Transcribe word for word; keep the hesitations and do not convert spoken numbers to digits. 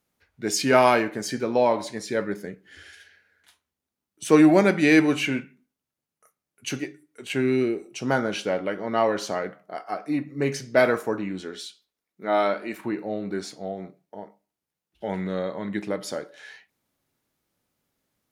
the C I, you can see the logs, you can see everything. So you want to be able to to get to to manage that, like on our side. Uh, it makes it better for the users uh, if we own this on on on uh, on GitLab side.